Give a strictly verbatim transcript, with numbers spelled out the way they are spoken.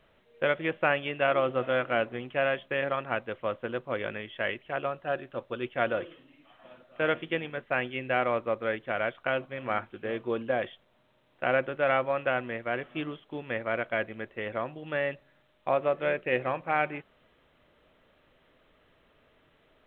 ترافیک سنگین در آزادراه قزوین کرج تهران حد فاصله پایانه شهید کلانتری تا پل کلاک. ترافیک نیمه سنگین در آزادراه کرج قزوین محدوده گلدشت. تردد روان در محور فیروزکوه، محور قدیم تهران بومن، آزادراه تهران پردیس